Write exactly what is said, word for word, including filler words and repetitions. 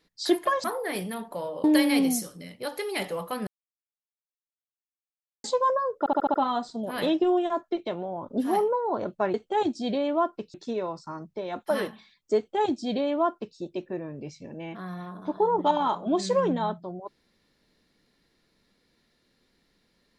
失敗し、わかんない、なんか、もったいないですよね。やってみないとわかんない。私がなんか、その営業やってても、日本のやっぱり絶対事例はって企業さんって、やっぱり絶対事例はって聞いてくるんですよね。ところが、面白いなと思って、